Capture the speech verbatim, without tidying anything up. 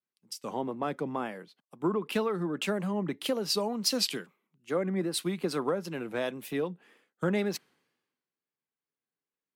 It's the home of Michael Myers, a brutal killer who returned home to kill his own sister. Joining me this week is a resident of Haddonfield. Her name is